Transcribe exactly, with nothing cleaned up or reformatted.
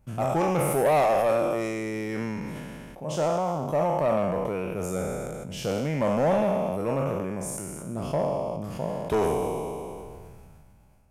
הכל מפואר, כמו שאמרנו כמה פעמים בפרק הזה, משלמים המון ולא מקבלים מספיק. נכון, נכון. טוב.